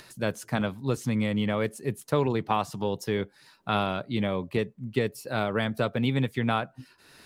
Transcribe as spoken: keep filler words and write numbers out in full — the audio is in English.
that's kind of listening in, you know, it's it's totally possible to, uh, you know, get get uh, ramped up. And even if you're not